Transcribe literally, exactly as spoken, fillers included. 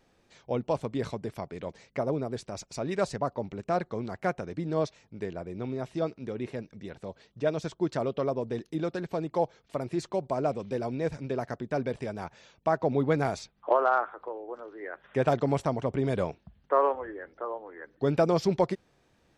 o el Pozo Viejo de Fabero. Cada una de estas salidas se va a completar con una cata de vinos de la denominación de origen Bierzo. Ya nos escucha al otro lado del hilo telefónico Francisco Balado, de la UNED de la capital berciana. Paco, muy buenas. Hola, Jacobo, buenos días. ¿Qué tal, cómo estamos, lo primero? Todo muy bien, todo muy bien. Cuéntanos un poquito